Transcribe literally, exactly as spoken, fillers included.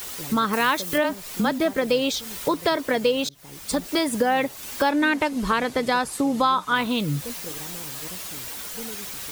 महाराष्ट्र, मध्य प्रदेश, उत्तर प्रदेश, छत्तीसगढ़, कर्नाटक भारत जा सूबा आहिनि।